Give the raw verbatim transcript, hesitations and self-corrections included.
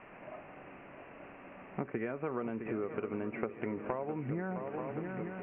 Okay guys, I run into a bit of an interesting problem here.